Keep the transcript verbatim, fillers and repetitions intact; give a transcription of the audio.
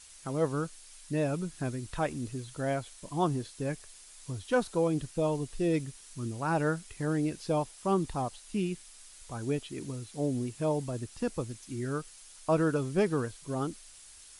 However, Neb, having tightened his grasp on his stick, was just going to fell the pig when the latter, tearing itself from Top's teeth, by which it was only held by the tip of its ear, uttered a vigorous grunt,